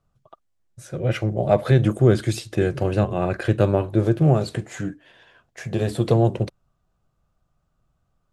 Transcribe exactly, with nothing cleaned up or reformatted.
C'est vrai, je comprends. Après, du coup, est-ce que si t'es- t'en viens à créer ta marque de vêtements, est-ce que tu, tu délaisses totalement ton